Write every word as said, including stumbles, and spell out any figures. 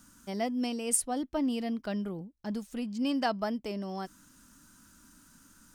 ನೆಲದ್ಮೇಲೆ ಸ್ವಲ್ಪ ನೀರನ್ ಕಂಡ್ರೂ ಅದು ಫ್ರಿಜ್ಜಿನಿಂದ ಬಂತೇನೋ ಅನ್ಸುತ್ತೆ.